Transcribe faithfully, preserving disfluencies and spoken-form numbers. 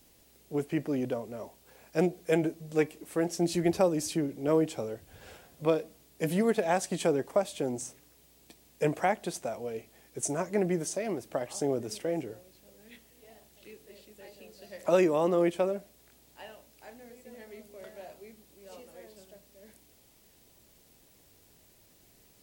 with people you don't know. And, and like, for instance, you can tell these two know each other. But if you were to ask each other questions and practice that way, it's not going to be the same as practicing with a stranger. Oh, you all know each other? I don't, I've never seen her before, but we we all know each other.